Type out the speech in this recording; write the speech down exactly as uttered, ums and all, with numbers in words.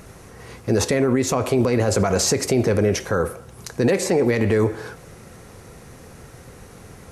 And the standard Resaw King blade has about a sixteenth of an inch curve. The next thing that we had to do